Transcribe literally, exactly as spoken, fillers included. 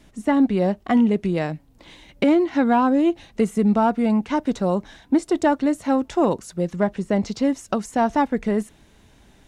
Zambia and Libya. In Harare, the Zimbabwean capital, Mister Douglas held talks with representatives of South Africa's